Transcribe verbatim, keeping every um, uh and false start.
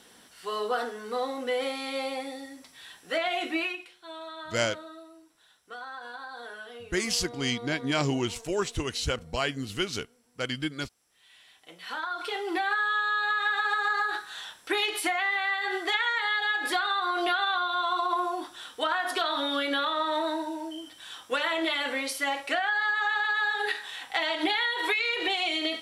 For one moment, they become that my basically own. Netanyahu was forced to accept Biden's visit, that he didn't necessarily. And how can I pretend that I don't know what's going on when every second